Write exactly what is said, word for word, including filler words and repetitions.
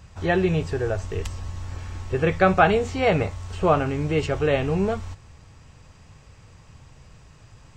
e all'inizio della stessa. Le tre campane insieme suonano invece a plenum